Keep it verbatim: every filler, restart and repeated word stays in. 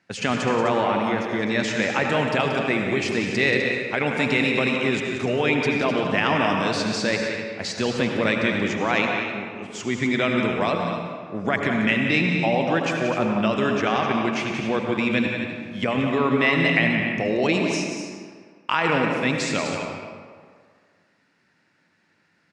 That's John Tortorella on E S P N yesterday. I don't doubt that they wish they did. I don't think anybody is going to double down on this and say, I still think what I did was right. Sweeping it under the rug, recommending Aldridge for another job in which he can work with even younger men and boys? I don't think so.